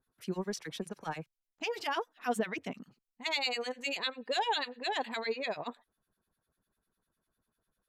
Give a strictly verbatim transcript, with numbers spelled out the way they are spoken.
Fuel restrictions apply. Hey, Michelle. How's everything? Hey, Lindsay. I'm good. I'm good. How are you?